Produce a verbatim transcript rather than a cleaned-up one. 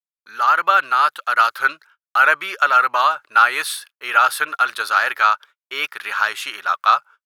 لاربا Nath Irathen عربی الأربعاء nice إيراسن الجزائر کا ایک رہائشی علاقہ